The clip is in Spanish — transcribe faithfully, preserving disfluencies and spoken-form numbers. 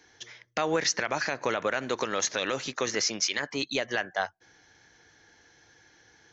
Powers trabaja colaborando con los zoológicos de Cincinnati y Atlanta.